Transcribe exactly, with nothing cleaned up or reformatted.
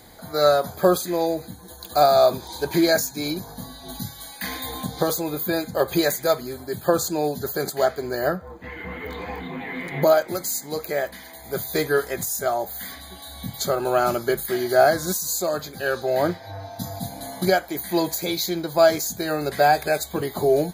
the personal, um, the P S D, personal defense, or P S W, the personal defense weapon there. But let's look at the figure itself. Turn them around a bit for you guys. This is Sergeant Airborne. We got the flotation device there in the back. That's pretty cool.